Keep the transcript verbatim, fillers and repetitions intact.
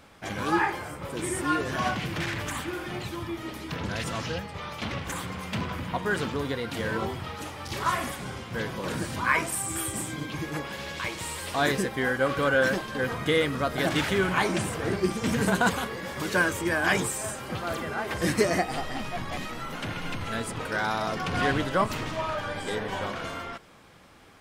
To see it happen. Nice upper. Upper is a really good anti-aerial. Very close. Ice! Ice! Ice, if you don't go to your game, you're about to get D Q'd. Ice, baby! I'm trying to see that ice! I'm about to get ice. Nice grab. Did you read the jump? Yeah, you read the jump.